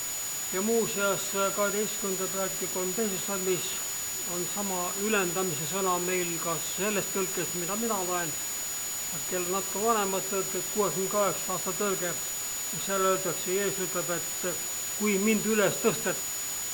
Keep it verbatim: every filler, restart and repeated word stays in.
Ja muuseas kaheteistkümnenda peatüki kolmeteises salmis on sama ülendamise sõna meil ka selles tõlkes, mida mina loen, kel natuke vanemad tõlked, kuuekümne kaheksa aasta tõlge, seal öeldakse, Jeesus ütleb, et kui mind üles tõstet,